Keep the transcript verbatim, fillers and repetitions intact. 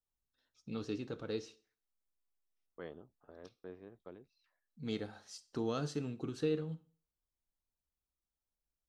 No sé si te parece. Bueno, a ver, puede ser, ¿cuál es? Mira, si tú vas en un crucero